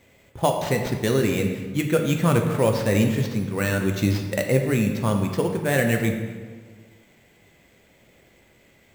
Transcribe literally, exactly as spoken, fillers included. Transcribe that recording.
pop sensibility, and you've got you kind of cross that interesting ground, which is every time we talk about it and every